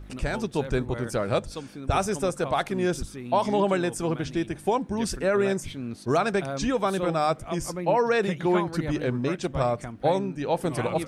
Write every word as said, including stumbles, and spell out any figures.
kein so Top-Ten-Potenzial hat. Das ist das der Buccaneers, auch noch einmal letzte Woche bestätigt von Bruce Arians. Running back Giovanni Bernard is already going to be a major part on the offense oder auf